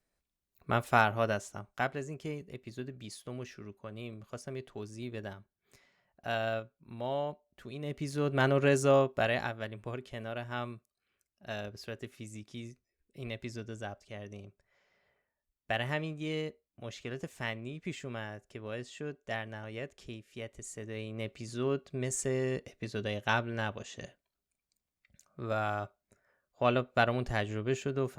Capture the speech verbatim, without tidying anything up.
من فرهاد هستم. قبل از اینکه اپیزود بیستم رو شروع کنیم میخواستم یه توضیح بدم. ما تو این اپیزود من و رضا برای اولین بار کنار هم به صورت فیزیکی این اپیزود رو ضبط کردیم. برای همین یه مشکلات فنی پیش اومد که باعث شد در نهایت کیفیت صدای این اپیزود مثل اپیزودهای قبل نباشه و حالا برامون تجربه شد و